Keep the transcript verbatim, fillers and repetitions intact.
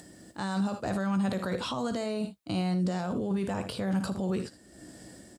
Um, hope everyone had a great holiday, and uh, we'll be back here in a couple weeks.